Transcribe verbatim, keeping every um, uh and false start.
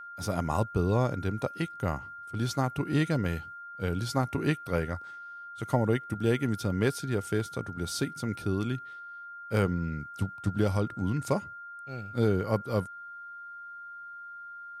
altså er meget bedre end dem, der ikke gør. For lige snart du ikke er med, øh, lige snart du ikke drikker, så kommer du ikke, du bliver ikke inviteret med til de her fester, du bliver set som kedelig, øhm, du, du bliver holdt udenfor. Mm. Øh, og, og